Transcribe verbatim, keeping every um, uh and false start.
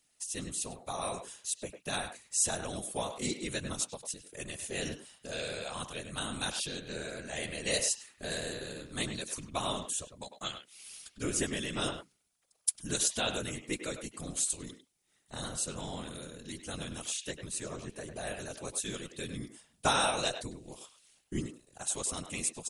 Si on parle spectacle, salon, foire et événements sportifs, N F L, euh, entraînement, match de la M L S, euh, même le football, tout ça. Bon, un. Deuxième élément, le stade olympique a été construit. Hein, selon euh, les plans d'un architecte, M. Roger Taillibert, la toiture est tenue par la tour, une, à soixante-quinze pour